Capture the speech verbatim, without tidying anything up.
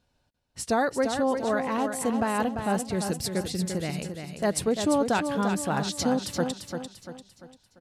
Start Ritual, Start Ritual or add or Synbiotic add Plus to your subscription, subscription today. today. That's ritual dot com slash tilt for